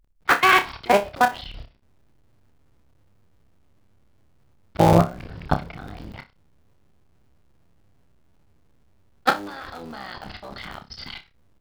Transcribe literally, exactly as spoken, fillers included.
Aztec flesh. Four of a kind. Oh my, oh my, a full house.